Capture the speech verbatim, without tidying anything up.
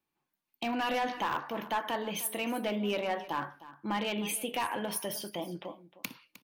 È una realtà portata all'estremo dell'irrealtà, ma realistica allo stesso tempo.